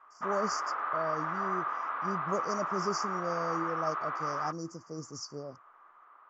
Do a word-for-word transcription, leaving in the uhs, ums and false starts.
forced, or you you were in a position where you're like, okay, I need to face this fear?